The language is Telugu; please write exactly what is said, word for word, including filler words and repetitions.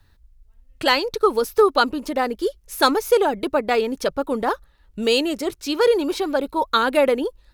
క్లయింట్కు వస్తువు పంపించడానికి సమస్యలు అడ్డుపడ్డాయని చెప్పకుండా మేనేజర్ చివరి నిమిషం వరకు ఆగాడని